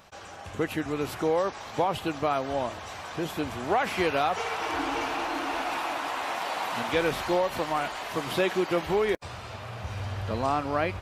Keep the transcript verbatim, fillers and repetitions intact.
Pritchard with a score. Boston by one. Pistons rush it up and get a score from, from Sekou Doumbouya. DeLon Wright.